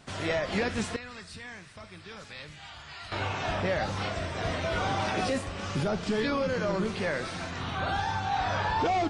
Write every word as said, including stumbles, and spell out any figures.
Yeah, you have to stand on the chair and fucking do it, babe. Here. It's just Is that do it or don't. Who cares? No!